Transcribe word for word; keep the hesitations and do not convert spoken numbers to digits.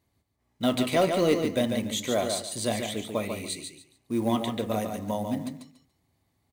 Now to calculate the bending stress is actually quite easy. We want to divide the moment